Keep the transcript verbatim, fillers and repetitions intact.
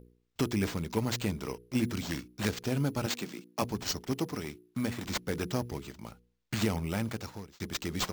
Το τηλεφωνικό μας κέντρο λειτουργεί Δευτέρα με Παρασκευή από τις οκτώ το πρωί μέχρι τις πέντε το απόγευμα. Για online καταχώρηση επισκευή στο